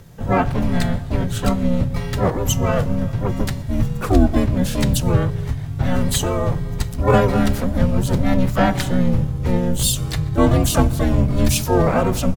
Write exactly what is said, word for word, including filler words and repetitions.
Walking there, he would show me what was what and what the cool big machines were. And so what I learned from him was that manufacturing is building something useful out of something